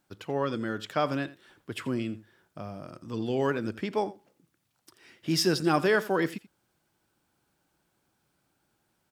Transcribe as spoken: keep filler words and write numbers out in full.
the Torah, the marriage covenant between uh, the Lord and the people. He says, now therefore, if you